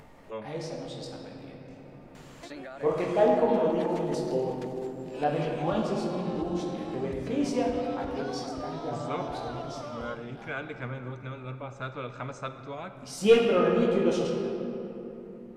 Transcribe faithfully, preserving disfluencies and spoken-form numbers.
A esa no se está pendiente. Porque tal como dijo el esposo, la delincuencia es una industria que beneficia a quienes están llamados a ella. يمكن قال لي كمان لو تنام الاربع ساعات ولا الخمس ساعات بتوعك. Y siempre lo he dicho y lo sostengo.